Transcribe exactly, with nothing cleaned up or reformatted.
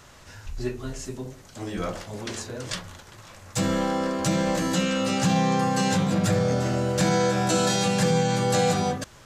Vous êtes prêts? C'est bon? On y va. On vous laisse faire.